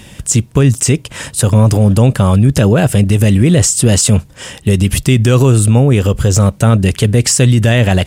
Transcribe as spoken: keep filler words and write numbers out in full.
politiques se rendront donc en Outaouais afin d'évaluer la situation. Le député de Rosemont et représentant de Québec solidaire à la